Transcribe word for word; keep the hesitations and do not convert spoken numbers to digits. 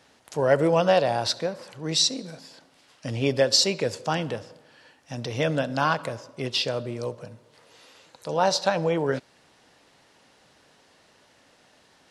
For everyone that asketh receiveth, and he that seeketh findeth, and to him that knocketh it shall be opened. The last time we were in